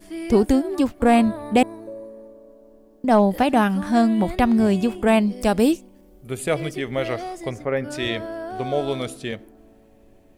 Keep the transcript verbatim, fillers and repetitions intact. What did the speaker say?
Thủ tướng Ukraine đem đầu phái đoàn hơn một trăm người Ukraine cho biết.